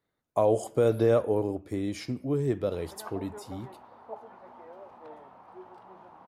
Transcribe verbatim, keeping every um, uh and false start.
Auch bei der europäischen Urheberrechtspolitik